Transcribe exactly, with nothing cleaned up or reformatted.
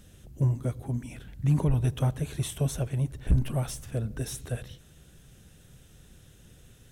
ungă cu mir. Dincolo de toate, Hristos a venit pentru astfel de stări.